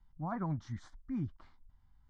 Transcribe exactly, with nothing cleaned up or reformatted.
Why don't you speak?